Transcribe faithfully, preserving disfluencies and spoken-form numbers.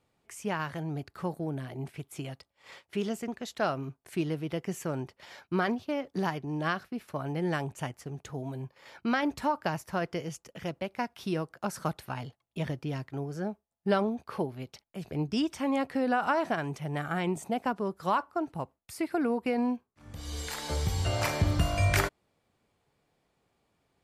sechs Jahren mit Corona infiziert. Viele sind gestorben, viele wieder gesund. Manche leiden nach wie vor an den Langzeitsymptomen. Mein Talkgast heute ist Rebecca Kiock aus Rottweil. Ihre Diagnose? Long-Covid. Ich bin die Tanja Köhler, eure Antenne eins, Neckarburg Rock- und Pop-Psychologin.